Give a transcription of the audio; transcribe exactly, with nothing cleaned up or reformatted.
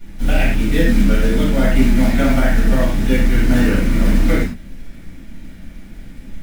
Back, he didn't, but it looked like he was going to come back across the deck, just made a, a quick